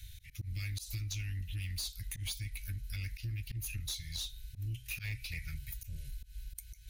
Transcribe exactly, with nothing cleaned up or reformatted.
It combines Thunder and Grimm's acoustic and electronic influences more tightly than before.